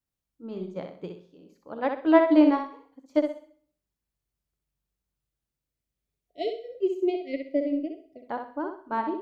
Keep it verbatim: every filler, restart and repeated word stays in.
मिल जाए। देखिए इसको अलट पलट लेना है अच्छे से। इसमें ऐड करेंगे कटा हुआ बारीक